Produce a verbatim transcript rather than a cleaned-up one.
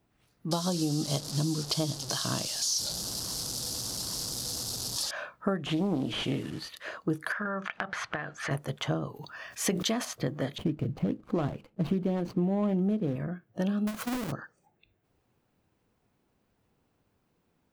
Volume at number ten, the highest. Her genie shoes, with curved upspouts at the toe, suggested that she could take flight, and she danced more in midair than on the floor.